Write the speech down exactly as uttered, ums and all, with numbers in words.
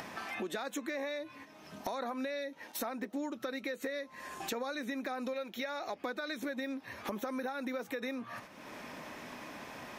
वो जा चुके हैं और हमने शांतिपूर्ण तरीके से चौवालीस दिन का आंदोलन किया और पैंतालीसवें दिन हम संविधान दिवस के दिन